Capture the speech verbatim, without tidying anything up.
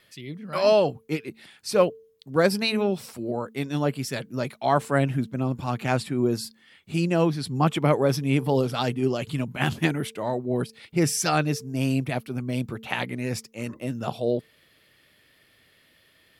received, right? Oh, it so Resident Evil four, and, and like you said, like our friend who's been on the podcast, who is he knows as much about Resident Evil as I do, like, you know, Batman or Star Wars. His son is named after the main protagonist, and and the whole